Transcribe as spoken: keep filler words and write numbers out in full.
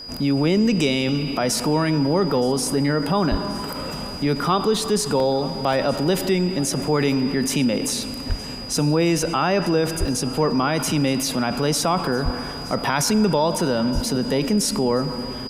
You win the game by scoring more goals than your opponent. You accomplish this goal by uplifting and supporting your teammates. Some ways I uplift and support my teammates when I play soccer are passing the ball to them so that they can score,